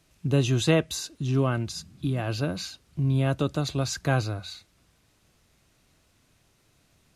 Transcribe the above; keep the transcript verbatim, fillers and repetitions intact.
De Joseps, Joans i ases n'hi ha a totes les cases.